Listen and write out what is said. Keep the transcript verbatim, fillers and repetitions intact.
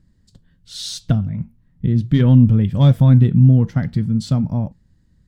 stunning. It is beyond belief. I find it more attractive than some art